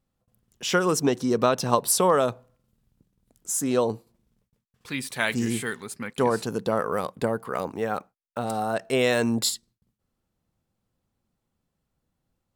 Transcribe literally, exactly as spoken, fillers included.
shirtless Mickey about to help Sora seal. Please tag your shirtless Mickey. Door to the dark realm. Dark realm, yeah. Uh, and